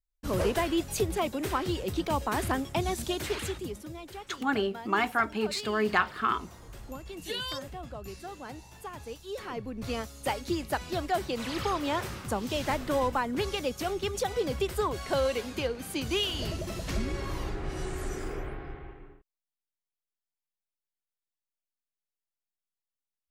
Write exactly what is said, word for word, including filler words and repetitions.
twenty my front page story dot com. 赶紧从三到五月做完，炸一以下文件，再去十点到现场报名，总价值五万ringgit的奖金奖品的得主，可能就是你。